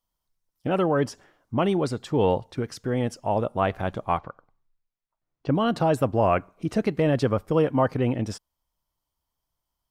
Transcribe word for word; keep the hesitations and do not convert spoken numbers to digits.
In other words, money was a tool to experience all that life had to offer. To monetize the blog, he took advantage of affiliate marketing and